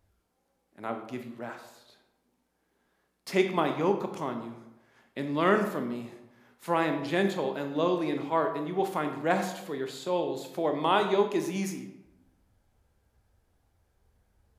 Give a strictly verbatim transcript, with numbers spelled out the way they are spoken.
and I will give you rest. Take my yoke upon you and learn from me, for I am gentle and lowly in heart, and you will find rest for your souls, for my yoke is easy